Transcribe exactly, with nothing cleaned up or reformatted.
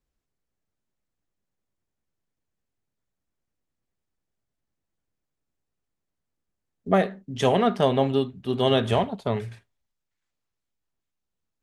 Mas Jonathan, o nome do, do dono é Jonathan?